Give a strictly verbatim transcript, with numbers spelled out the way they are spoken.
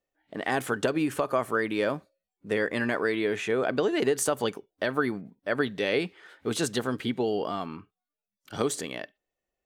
an ad for W Fuck Off Radio, their internet radio show. I believe they did stuff like every every day. It was just different people um, hosting it.